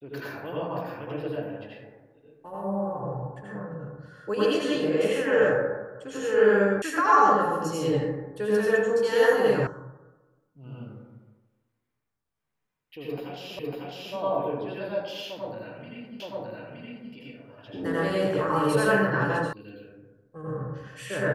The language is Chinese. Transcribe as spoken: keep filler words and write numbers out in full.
就卡车嘛，卡车就是在里面取。哦，这样的，我一直以为是就是赤道那附近，就是在中间那样。嗯，就是它是它赤道，对，我觉得它赤道的南边，赤道的南边一点，好像是。南边一点啊，也算是南半球。对对对。嗯，是，